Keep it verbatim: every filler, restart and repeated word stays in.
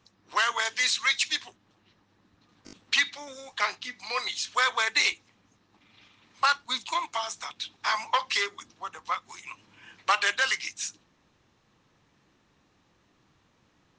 Where were these rich people? People who can keep monies, where were they? But we've gone past that. I'm okay with whatever going on. But the delegates,